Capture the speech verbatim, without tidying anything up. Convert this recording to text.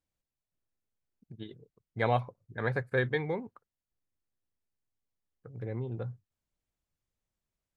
دي جامعة جامعتك في بينج بونج؟ طب ده جميل ده.